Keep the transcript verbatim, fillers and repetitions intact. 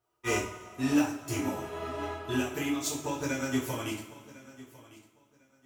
E l'attimo, la prima soap opera radiofonica